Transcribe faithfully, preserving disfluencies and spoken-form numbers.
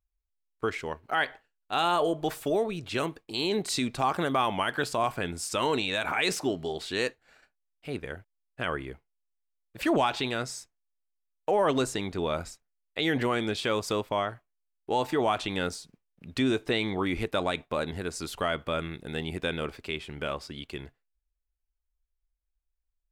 For sure. All right. Uh, well, before we jump into talking about Microsoft and Sony, that high school bullshit, hey there, how are you? If you're watching us or listening to us and you're enjoying the show so far, well, if you're watching us, do the thing where you hit that like button, hit a subscribe button, and then you hit that notification bell so you can